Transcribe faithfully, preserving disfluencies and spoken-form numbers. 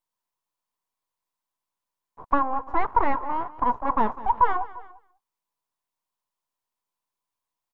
Станица Отрадная, Краснодарский край.